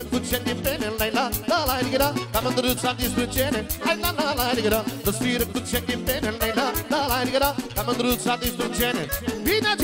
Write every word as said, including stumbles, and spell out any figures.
Fuceni bene Leila, la la digera, come the roots of this fuceni, I la la la digera, the spirit fuceni bene Leila, la la digera, come the roots of this fuceni.